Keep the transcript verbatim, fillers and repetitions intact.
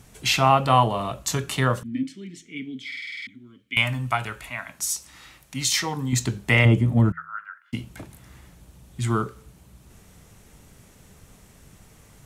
Shah Dala took care of mentally disabled who were abandoned by their parents. These children used to beg in order to earn their keep. These were